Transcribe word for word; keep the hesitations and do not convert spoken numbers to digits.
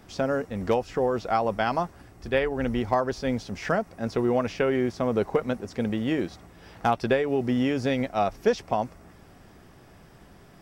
Center in Gulf Shores, Alabama. Today we're going to be harvesting some shrimp, and so we want to show you some of the equipment that's going to be used. Now today we'll be using a fish pump.